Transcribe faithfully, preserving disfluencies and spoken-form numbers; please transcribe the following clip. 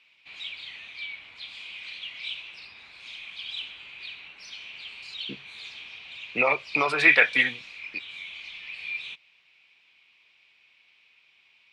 No, no sé si te,